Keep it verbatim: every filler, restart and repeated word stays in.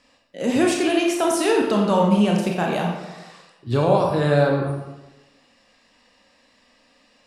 Hur skulle riksdagen se ut om de helt fick välja? Ja, eh,